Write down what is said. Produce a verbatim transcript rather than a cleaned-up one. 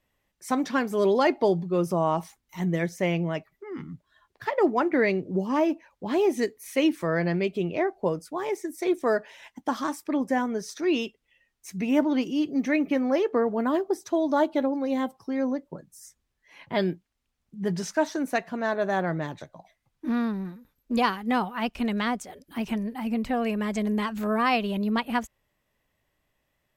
sometimes a little light bulb goes off and they're saying like, hmm, kind of wondering why, why is it safer? And I'm making air quotes. Why is it safer at the hospital down the street to be able to eat and drink in labor when I was told I could only have clear liquids? And the discussions that come out of that are magical. Mm. Yeah, no, I can imagine. I can, I can totally imagine in that variety. And you might have